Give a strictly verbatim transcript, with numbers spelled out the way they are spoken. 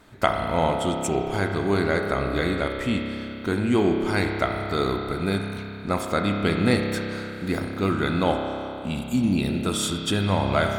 党哦，就是左派的未来党亚伊拉皮跟右派党的本内纳夫达利·本内特两个人哦，以一年的时间哦来